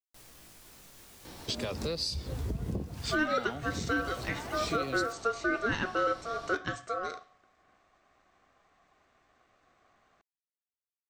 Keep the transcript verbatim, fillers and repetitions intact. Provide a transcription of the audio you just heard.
Just got this. Cheers.